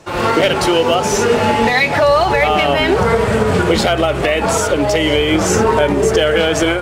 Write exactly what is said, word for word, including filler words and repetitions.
We had a tour bus. Very cool, very um, pimpin'. We just had like beds and T Vs and stereos in it.